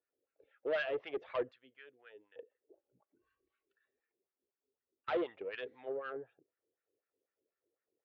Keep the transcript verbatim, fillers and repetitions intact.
Well, I think it's hard to be good when I enjoyed it more